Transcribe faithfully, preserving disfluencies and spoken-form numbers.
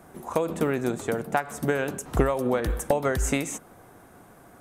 How to reduce your tax bill, grow wealth overseas.